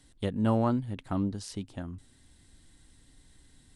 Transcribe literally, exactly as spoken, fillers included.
yet no one had come to seek him.